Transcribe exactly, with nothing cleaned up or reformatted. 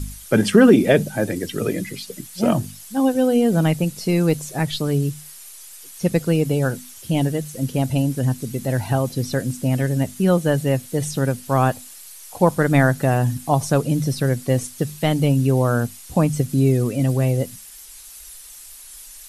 but it's really, it, I think it's really interesting. So yeah. No, it really is. And I think too, it's actually, typically they are candidates and campaigns that have to be, that are held to a certain standard. And it feels as if this sort of brought corporate America also into sort of this defending your points of view in a way that